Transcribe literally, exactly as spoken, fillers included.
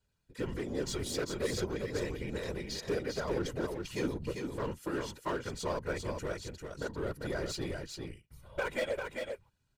Convenience of seven days a week banking and extended hours with Cube from First Arkansas Bank and Trust. Member F D I C. Back in it, back in it.